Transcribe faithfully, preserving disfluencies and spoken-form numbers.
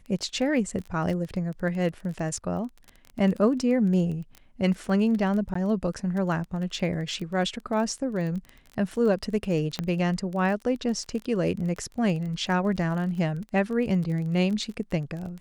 "It's Cherry," said Polly, lifting up her head from Fesquel. "And oh dear me!" And flinging down the pile of books in her lap on a chair, she rushed across the room and flew up to the cage and began to wildly gesticulate and explain and shower down on him every endearing name she could think of.